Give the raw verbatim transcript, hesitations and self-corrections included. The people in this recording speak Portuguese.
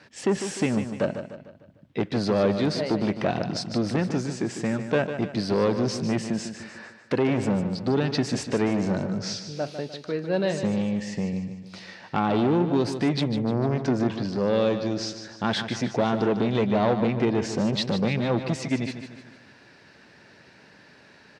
sessenta episódios publicados, duzentos e sessenta episódios nesses três anos, durante esses três anos. Bastante coisa, né? Sim, sim. Ah, eu gostei de muitos episódios, acho que esse quadro é bem legal, bem interessante também, né? O que significa...